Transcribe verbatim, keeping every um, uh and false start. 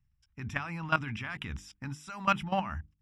Italian leather jackets, and so much more.